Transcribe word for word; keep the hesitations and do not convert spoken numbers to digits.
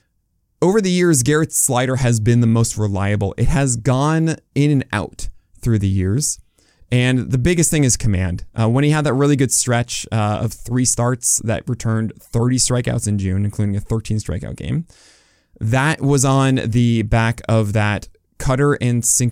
Over the years, Garrett's slider has been the most reliable. It has gone in and out through the years. And the biggest thing is command. Uh, when he had that really good stretch uh, of three starts that returned thirty strikeouts in June, including a thirteen strikeout game, that was on the back of that cutter and sink